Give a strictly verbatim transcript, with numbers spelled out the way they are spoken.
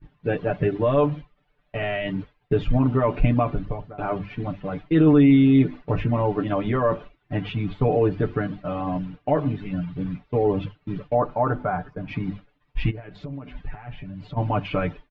that, that they love, and this one girl came up and talked about how she went to like Italy, or she went over, you know, Europe, and she saw all these different um, art museums and saw those, these art artifacts, and she she had so much passion and so much like